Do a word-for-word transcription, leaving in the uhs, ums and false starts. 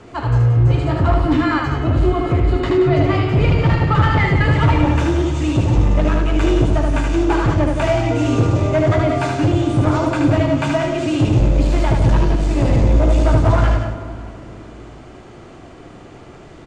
Ich nach außen hart und zu und zu kübeln. Ein Kind an Vater, das einfach nie fließt. Wenn man genießt, dass es überall dasselbe gibt. Denn alles fließt nur aus dem selben Quellgebiet. Ich will das Land fühlen und überfordern.